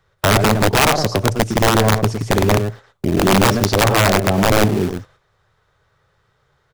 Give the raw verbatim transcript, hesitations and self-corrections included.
أنا لما تعرف ثقافات كتير يعني، وأعرف ناس كتير هناك، والناس بصراحة يعني تعاملهم